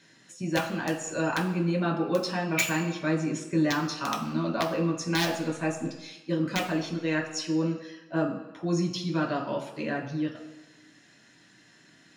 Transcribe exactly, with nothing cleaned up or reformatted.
die Sachen als, äh, angenehmer beurteilen, wahrscheinlich, weil sie es gelernt haben, ne? Und auch emotional, also das heißt, mit ihren körperlichen Reaktionen, ähm, positiver darauf reagieren.